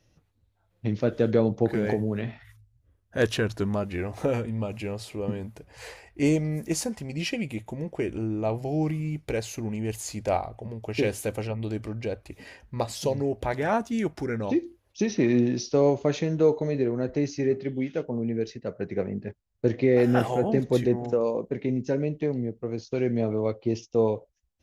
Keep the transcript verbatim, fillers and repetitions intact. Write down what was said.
E infatti abbiamo poco in Ok. comune. Eh certo, immagino, immagino assolutamente. E, e senti, mi dicevi che comunque lavori presso l'università, comunque cioè Sì. stai facendo dei progetti, ma Mm. sono pagati oppure no? Sì, sì, sì, sto facendo, come dire, una tesi retribuita con l'università praticamente, perché nel Ah, frattempo ho ottimo. detto, perché inizialmente un mio professore mi aveva chiesto